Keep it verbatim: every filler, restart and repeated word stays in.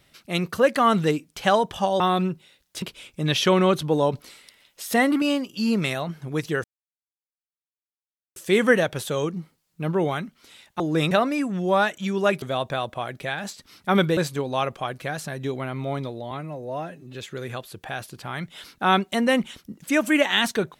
and click on the Tell Paul um, in the show notes below. Send me an email with your favorite episode, number one, a link. Tell me what you like the Valpal podcast. I'm a big listen to a lot of podcasts, and I do it when I'm mowing the lawn a lot. It just really helps to pass the time. Um, and then feel free to ask a